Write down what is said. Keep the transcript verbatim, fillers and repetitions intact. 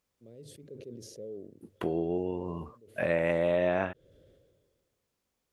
Mas fica aquele céu Pô, nublado, frio. é.